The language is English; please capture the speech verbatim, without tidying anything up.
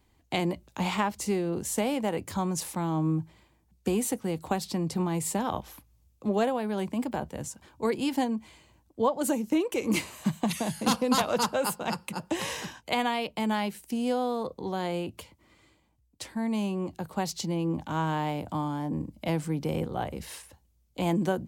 And I have to say that it comes from basically a question to myself. What do I really think about this? Or even, what was I thinking? you know, just like, and I and I feel like turning a questioning eye on everyday life and the